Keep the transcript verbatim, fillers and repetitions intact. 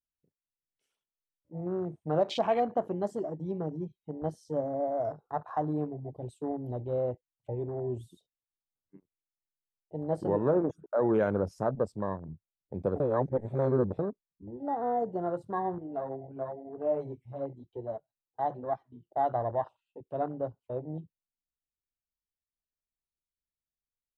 مم. مالكش حاجة انت في الناس القديمة دي، الناس آه، عبد الحليم، ام كلثوم، نجاة، فيروز، الناس اللي... والله مش قوي يعني، بس ساعات بسمعهم. انت بتسمع عمرك احنا نعمل بحر؟ لا عادي، انا بسمعهم لو لو رايق هادي كده، قاعد لوحدي، قاعد على بحر، الكلام ده فاهمني.